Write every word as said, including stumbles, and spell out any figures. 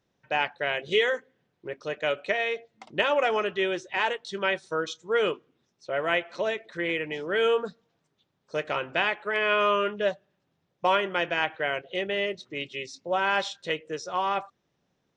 background here. I'm going to click OK. Now what I want to do is add it to my first room. So I right-click, create a new room, click on background, bind my background image, B G Splash, take this off.